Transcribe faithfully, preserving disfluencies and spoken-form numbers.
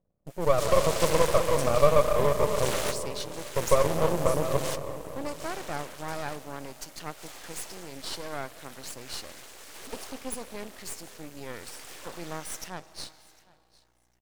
When I thought about why I wanted to talk with Kristen and share our conversation, it's because I've known Kristen for years, but we lost touch.